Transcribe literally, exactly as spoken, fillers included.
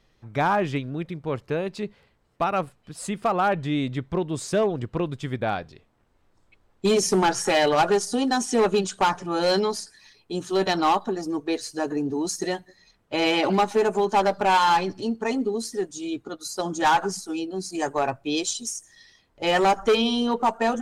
Bagagem muito importante para se falar de, de produção, de produtividade. Isso, Marcelo. A Vestui nasceu há vinte e quatro anos em Florianópolis, no berço da agroindústria. É uma feira voltada para a indústria de produção de aves, suínos e agora peixes. Ela tem o papel de